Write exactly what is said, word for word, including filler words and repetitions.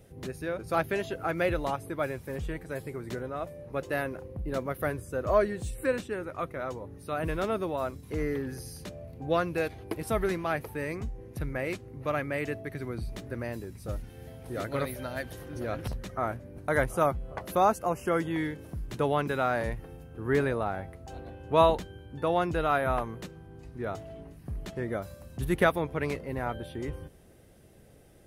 this year. So I finished it. I made it last year, but I didn't finish it because I think it was good enough. But then, you know, my friends said, oh, you should finish it. I was like, okay, I will. So, and then another one is one that it's not really my thing to make, but I made it because it was demanded. So yeah, I got these knives. Yeah. All right. Okay. So first, I'll show you the one that I really like. Well, the one that I um, yeah. Here you go. Just be careful when putting it in and out of the sheath.